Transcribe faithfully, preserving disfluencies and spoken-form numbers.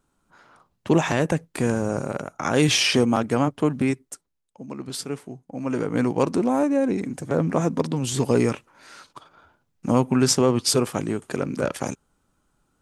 طول حياتك آه، عايش مع الجماعة بتوع البيت، هم اللي بيصرفوا، هم اللي بيعملوا برضه. لا عادي يعني، انت فاهم، الواحد برضه مش صغير ان هو يكون لسه بقى بيتصرف عليه والكلام ده فعلا.